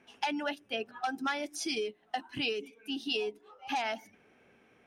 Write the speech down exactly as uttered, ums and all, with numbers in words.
enwedig ond mae y tŷ, y pryd, 'di hyd, peth